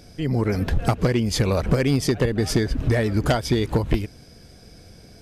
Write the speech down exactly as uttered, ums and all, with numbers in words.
Primul rând, a părinților. Părinții trebuie să dea educație copiii.